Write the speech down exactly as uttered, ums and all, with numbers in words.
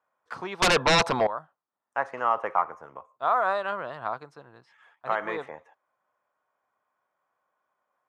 Cleveland at Baltimore. Actually, no, I'll take Hockenson in both. All right, all right. Hockenson it is. I all right, maybe Fant.